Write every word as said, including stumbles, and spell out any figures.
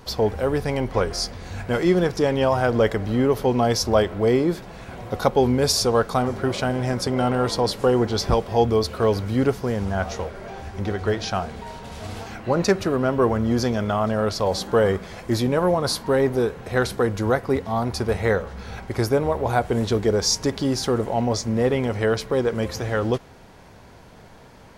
hold everything in place. Now, even if Danielle had like a beautiful, nice light wave, a couple of mists of our climate-proof shine enhancing non-aerosol spray would just help hold those curls beautifully and natural and give it great shine. One tip to remember when using a non-aerosol spray is you never want to spray the hairspray directly onto the hair, because then what will happen is you'll get a sticky, sort of almost netting of hairspray that makes the hair look